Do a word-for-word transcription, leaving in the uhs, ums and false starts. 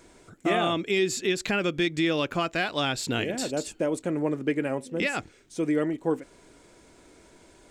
Yeah. Um, is is kind of a big deal. I caught that last night. Yeah, that's that was kind of one of the big announcements. Yeah. So the Army Corps of